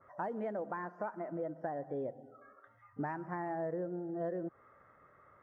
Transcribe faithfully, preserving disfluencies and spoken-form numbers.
ấy miền ở ba sọ này miền sài tiệt mà tham rương rương